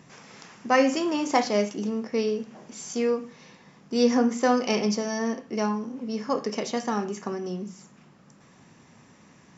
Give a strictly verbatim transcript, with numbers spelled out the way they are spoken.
by using names such as Lim Kay Siu Lee Hee Seng and Angela Liong we hope to capture some of the common names